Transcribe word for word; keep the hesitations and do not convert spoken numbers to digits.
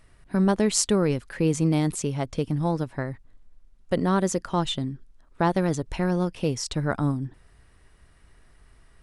Her mother's story of crazy Nancy had taken hold of her, but not as a caution, rather as a parallel case to her own.